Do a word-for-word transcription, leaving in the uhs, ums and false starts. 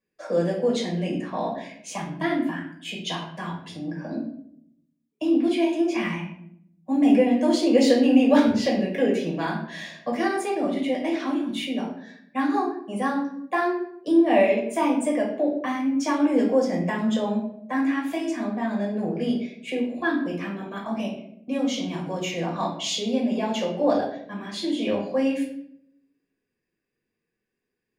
和的过程里头，想办法去找到平衡。诶，你不觉得听起来我们每个人都是一个生命力旺盛的个体吗？我看到这个我就觉得诶好有趣哦。然后你知道，当婴儿在这个不安焦虑的过程当中，当他非常非常的努力去换回他妈妈 OK 六十秒过去了齁，实验的要求过了，妈妈是不是有恢复